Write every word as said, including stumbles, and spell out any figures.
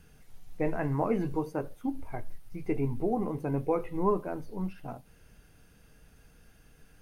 Wenn ein Mäusebussard zupackt, sieht er den Boden und seine Beute nur ganz unscharf.